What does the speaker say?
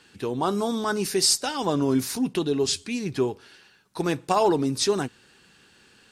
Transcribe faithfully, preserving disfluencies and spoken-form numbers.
ma non manifestavano il frutto dello Spirito, come Paolo menziona